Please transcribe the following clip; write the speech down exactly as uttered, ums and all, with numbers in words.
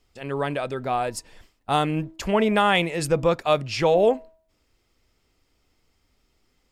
and to run to other gods. Um, twenty-nine is the book of Joel.